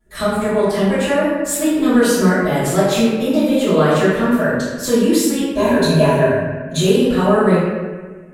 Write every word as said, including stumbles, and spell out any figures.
Comfortable temperature? Sleep Number smart beds let you individualize your comfort, so you sleep better together. J D Power Rating